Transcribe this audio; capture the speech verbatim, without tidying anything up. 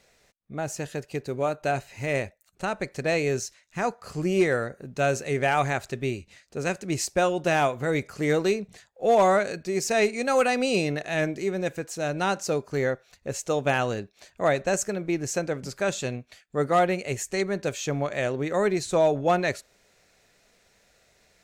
Masechet Ketubot, Daf He. Topic today is, how clear does a vow have to be? Does it have to be spelled out very clearly? Or do you say, you know what I mean, and even if it's uh, not so clear, it's still valid? All right, that's going to be the center of discussion regarding a statement of Shemuel. We already saw one explanation